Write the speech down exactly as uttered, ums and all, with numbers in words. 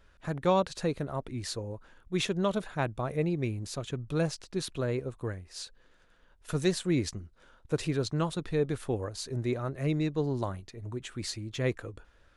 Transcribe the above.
Had God taken up Esau, we should not have had by any means such a blessed display of grace. For this reason, that he does not appear before us in the unamiable light in which we see Jacob.